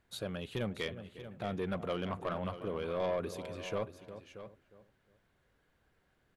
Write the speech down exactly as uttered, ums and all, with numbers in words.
O sea, me dijeron que estaban teniendo problemas con algunos proveedores y qué sé yo.